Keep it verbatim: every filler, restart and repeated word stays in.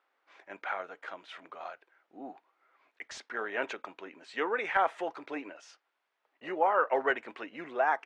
and power that comes from God. Ooh, experiential completeness. You already have full completeness. You are already complete. You lack